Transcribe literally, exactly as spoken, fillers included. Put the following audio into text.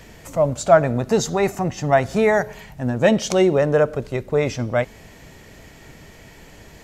from starting with this wave function right here, and eventually we ended up with the equation right